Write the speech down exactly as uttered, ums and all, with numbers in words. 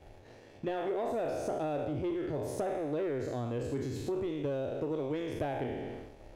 Now, we also have a behavior called cycle layers on this, which is flipping the, the little wings back and